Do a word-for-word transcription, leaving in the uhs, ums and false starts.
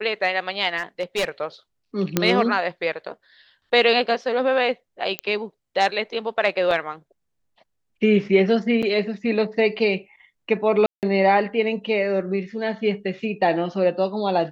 completa en la mañana, despiertos, uh-huh. media jornada despiertos. Pero en el caso de los bebés, hay que darles tiempo para que duerman. Sí, sí, eso sí, eso sí lo sé, que, que por lo general tienen que dormirse una siestecita, ¿no? Sobre todo como a las